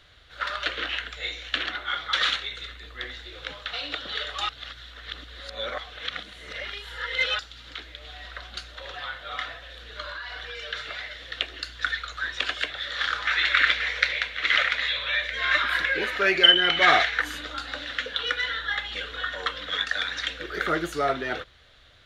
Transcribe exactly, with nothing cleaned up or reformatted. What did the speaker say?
What's they got in that box? It's like it's a lot of damn.